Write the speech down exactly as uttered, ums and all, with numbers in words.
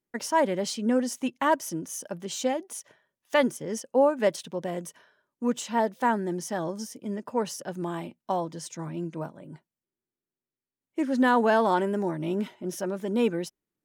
excited as she noticed the absence of the sheds, fences, or vegetable beds which had found themselves in the course of my all-destroying dwelling. It was now well on in the morning, and some of the neighbors